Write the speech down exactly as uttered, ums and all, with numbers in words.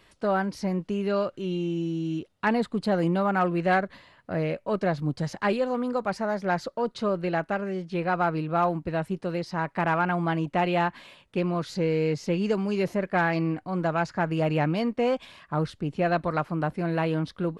han sentido y han escuchado y no van a olvidar eh, otras muchas. Ayer domingo, pasadas las ocho de la tarde, llegaba a Bilbao un pedacito de esa caravana humanitaria que hemos eh, seguido muy de cerca en Onda Vasca diariamente, auspiciada por la Fundación Lions Club